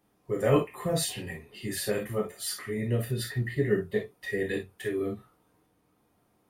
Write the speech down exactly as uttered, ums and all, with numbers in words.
Without questioning, he said what the screen of his computer dictated to him.